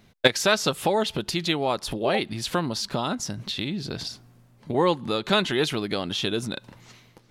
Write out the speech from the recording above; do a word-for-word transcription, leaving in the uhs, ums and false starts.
Excessive force, but T J Watt's white. He's from Wisconsin. Jesus. World, the country is really going to shit, isn't it?